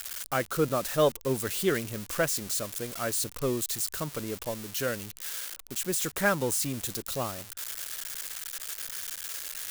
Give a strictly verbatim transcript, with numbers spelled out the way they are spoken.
I could not help overhearing him pressing something, I supposed his company upon the journey, which Mister Campbell seemed to decline.